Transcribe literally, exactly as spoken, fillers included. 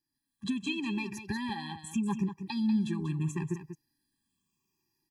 Georgina makes Blair seem like an angel in this episode.